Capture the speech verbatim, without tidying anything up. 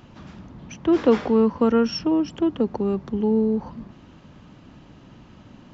что такое хорошо что такое плохо